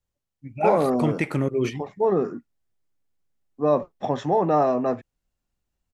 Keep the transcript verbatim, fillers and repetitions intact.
bizarre comme Bon, euh, technologie. franchement, le- bah, franchement, on a, on a